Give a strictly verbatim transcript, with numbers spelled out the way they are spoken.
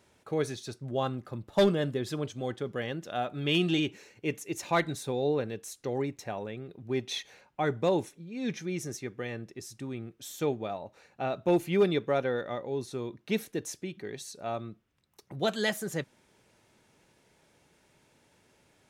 Of course, it's just one component. There's so much more to a brand. Uh, mainly, it's it's heart and soul and it's storytelling, which are both huge reasons your brand is doing so well. Uh, both you and your brother are also gifted speakers. Um, what lessons have